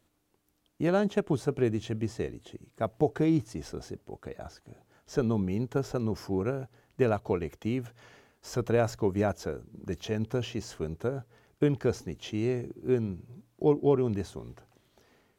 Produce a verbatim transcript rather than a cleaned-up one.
El a început să predice bisericii, ca pocăiții să se pocăiască, să nu mintă, să nu fură de la colectiv, să trăiască o viață decentă și sfântă, în căsnicie, în oriunde sunt.